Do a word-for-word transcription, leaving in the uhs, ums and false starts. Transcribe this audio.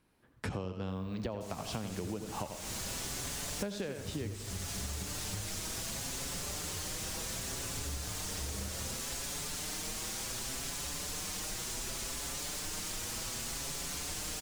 可能要打上一个问号。但是 F T X。